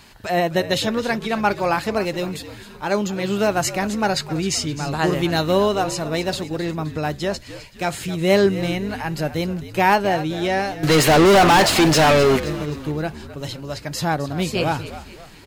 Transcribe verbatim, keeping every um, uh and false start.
Eh, de, Deixem-lo tranquil en Marcolaje perquè té uns, ara uns mesos de descans merescudíssim, el vale. coordinador del Servei de Socorrisme en Platges, que fidelment ens atén cada dia des de l'u de maig fins al trenta d'octubre, però deixem-lo descansar una mica, sí, va. Sí.